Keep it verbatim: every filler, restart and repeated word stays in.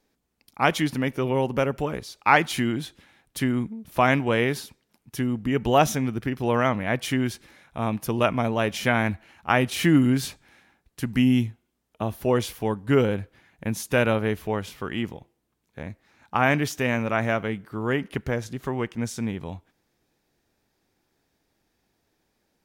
I choose to make the world a better place. I choose to find ways to be a blessing to the people around me. I choose um, to let my light shine. I choose to be a force for good instead of a force for evil. Okay? I understand that I have a great capacity for wickedness and evil.